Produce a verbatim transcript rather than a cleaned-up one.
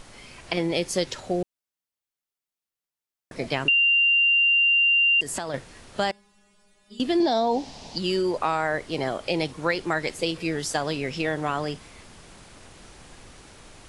and it's a total down the seller. But even though you are, you know, in a great market, say if you're a seller, you're here in Raleigh,